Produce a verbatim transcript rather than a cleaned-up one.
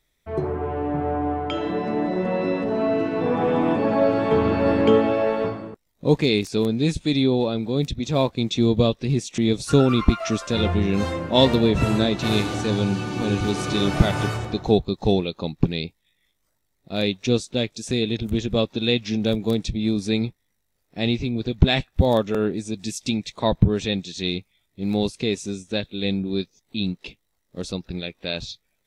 Okay, so in this video I'm going to be talking to you about the history of Sony Pictures Television all the way from nineteen eighty-seven when it was still part of the Coca-Cola company. I'd just like to say a little bit about the legend I'm going to be using. Anything with a black border is a distinct corporate entity. In most cases that'll end with Incorporated or something like that.